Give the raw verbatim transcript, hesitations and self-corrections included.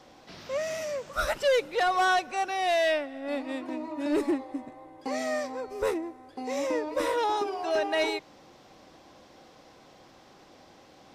मुझे क्षमा करें, मैं, मैं आपको नहीं